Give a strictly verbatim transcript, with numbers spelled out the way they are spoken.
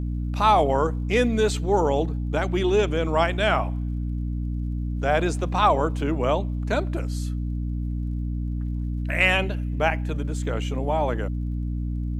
power in this world that we live in right now. That is the power to, well, tempt us. And back to the discussion a while ago.